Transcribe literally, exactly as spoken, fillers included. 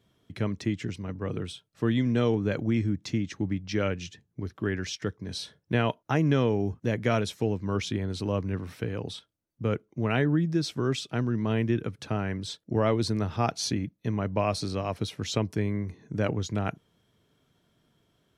Become teachers, my brothers, for you know that we who teach will be judged with greater strictness. Now, I know that God is full of mercy and his love never fails. But when I read this verse, I'm reminded of times where I was in the hot seat in my boss's office for something that was not